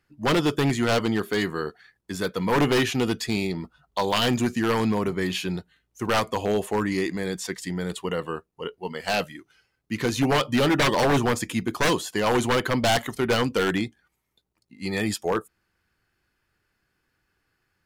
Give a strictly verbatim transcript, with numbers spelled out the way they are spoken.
one of the things you have in your favor is that the motivation of the team aligns with your own motivation throughout the whole forty-eight minutes, sixty minutes, whatever, what, what may have you. Because you want the underdog always wants to keep it close. They always want to come back if they're down thirty in any sport.